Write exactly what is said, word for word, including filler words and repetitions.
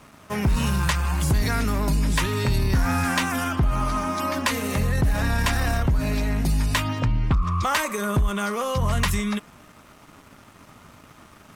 My girl wanna roll one thing.